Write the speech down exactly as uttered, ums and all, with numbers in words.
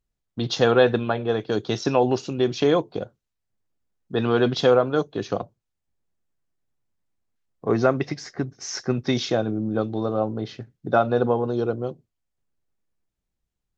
Bir çevre edinmen gerekiyor. Kesin olursun diye bir şey yok ya. Benim öyle bir çevremde yok ya şu an. O yüzden bir tık sıkıntı, sıkıntı iş yani bir milyon dolar alma işi. Bir de anneni babanı göremiyorum.